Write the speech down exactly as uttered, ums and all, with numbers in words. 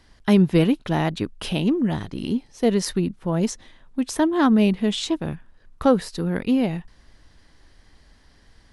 "I'm very glad you came, Ratty," said a sweet voice, which somehow made her shiver, close to her ear.